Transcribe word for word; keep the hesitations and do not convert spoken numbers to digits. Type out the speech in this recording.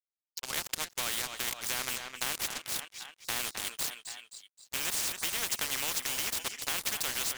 So we have to first of all, you have to examine and and and and and and in this video, it's going to be mostly leads and fruits are just